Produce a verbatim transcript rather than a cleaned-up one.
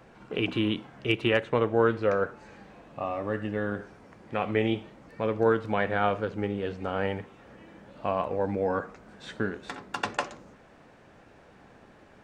A T X motherboards are uh, regular, not mini motherboards, might have as many as nine uh, or more screws.